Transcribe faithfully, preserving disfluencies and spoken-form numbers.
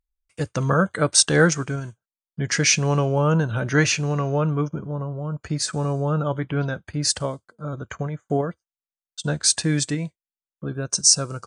At the Merck upstairs, we're doing Nutrition one oh one and Hydration one oh one, Movement one oh one, Peace one oh one. I'll be doing that Peace talk uh, the twenty-fourth. It's next Tuesday. I believe that's at seven o'clock.